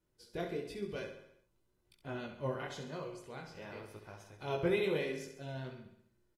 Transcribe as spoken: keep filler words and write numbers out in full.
decade too, but um, or actually no, it was the last decade. Yeah, it was the past decade. Uh, but anyways, um,